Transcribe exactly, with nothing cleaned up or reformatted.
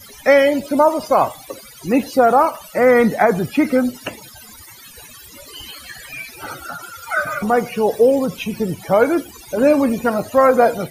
and some other stuff. Mix that up and add the chicken. Make sure all the chicken's coated, and then we're just going to throw that in the